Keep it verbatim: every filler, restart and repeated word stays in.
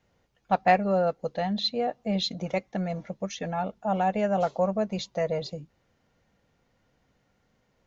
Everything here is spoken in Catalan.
La pèrdua de potència és directament proporcional a l'àrea de la corba d'histèresi.